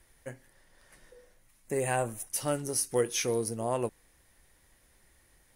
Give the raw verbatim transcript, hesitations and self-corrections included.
They have tons of sports shows and all of